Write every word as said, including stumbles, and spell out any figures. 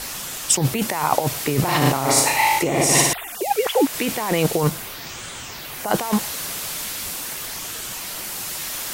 sun pitää oppia vähän taistelemaan, tiedätkö? Pitää niin kuin, tää on